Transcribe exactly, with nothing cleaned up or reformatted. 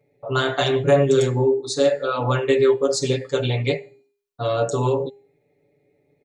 अपना time frame जो है वो उसे वन डे के ऊपर सिलेक्ट कर लेंगे। तो